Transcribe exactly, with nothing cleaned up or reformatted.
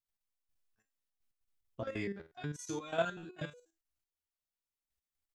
طيب السؤال